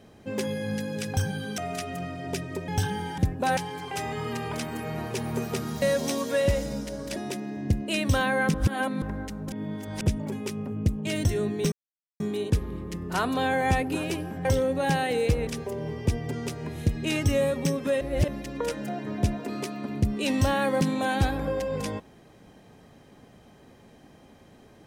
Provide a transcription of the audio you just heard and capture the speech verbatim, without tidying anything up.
Ebube imaram idumi mi amaragi rubaye ide ebube imaram